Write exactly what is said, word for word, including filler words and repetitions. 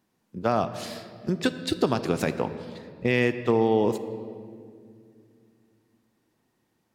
が、ちょ、ちょっと待ってくださいと。えっと、